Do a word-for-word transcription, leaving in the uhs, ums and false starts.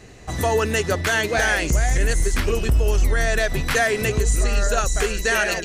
For a nigga, bang bang. And if it's blue before it's red every day, niggas seize up, beat down and